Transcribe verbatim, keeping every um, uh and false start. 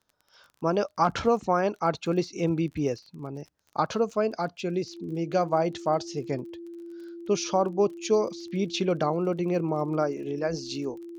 মানে আঠারো পয়েন্ট আটচল্লিশ এমবিপিএস মানে আঠারো পয়েন্ট আটচল্লিশ মেগাবাইট পার সেকেন্ড। তো সর্বোচ্চ স্পিড ছিল ডাউনলোডিংয়ের মামলায় রিলায়েন্স জিও।